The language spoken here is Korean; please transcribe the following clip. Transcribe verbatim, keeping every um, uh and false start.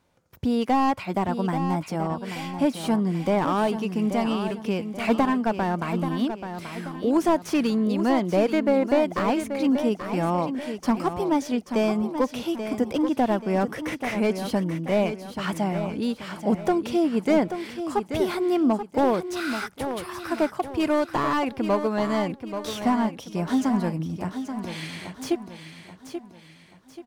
비가 달달하고 비가 만나죠. 달달하고 해주셨는데 아 이게 굉장히 아, 이렇게 굉장히 달달한가 봐요. 많이. 오사칠이 님은 레드벨벳 아이스크림 케이크요. 전 커피 마실 땐 꼭 케이크도 땡기더라고요. 크크크 해주셨는데 맞아요. 이 어떤 케이크든 커피 한 입 먹고 착 촉촉하게 커피로 딱 이렇게 먹으면은 기가 막히게 환상적입니다. 칠